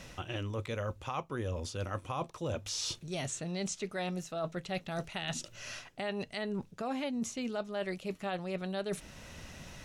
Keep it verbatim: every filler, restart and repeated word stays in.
and look at our pop reels and our pop clips. Yes, and Instagram as well. Protect our past. And and go ahead and see Love Letter Cape Cod. We have another